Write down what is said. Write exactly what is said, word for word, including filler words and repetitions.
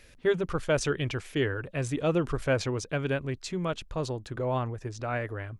Here the professor interfered, as the other professor was evidently too much puzzled to go on with his diagram.